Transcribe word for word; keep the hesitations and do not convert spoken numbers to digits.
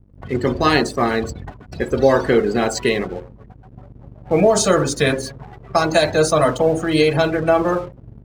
in compliance fines if the barcode is not scannable. For more service tips, contact us on our toll-free eight hundred number